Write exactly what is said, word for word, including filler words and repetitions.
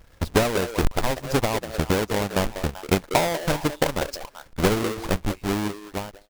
Spell it with thousands of albums available on Bandcamp in all kinds of formats, waves, M P three, flat,